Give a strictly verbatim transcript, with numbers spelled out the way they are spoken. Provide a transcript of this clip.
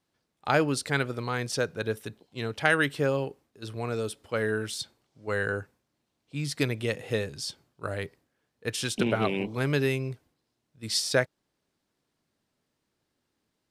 I was kind of of the mindset that if the, you know, Tyreek Hill is one of those players where he's going to get his, right? It's just about mm-hmm. limiting the second